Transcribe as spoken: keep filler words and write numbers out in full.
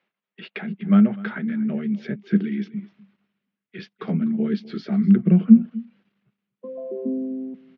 Ich kann immer noch keine neuen Sätze lesen. Ist Common Voice zusammengebrochen?